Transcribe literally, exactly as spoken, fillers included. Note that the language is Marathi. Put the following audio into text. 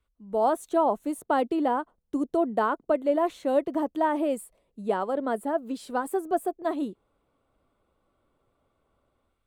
बॉसच्या ऑफिस पार्टीला तू तो डाग पडलेला शर्ट घातला आहेस यावर माझा विश्वासच बसत नाही.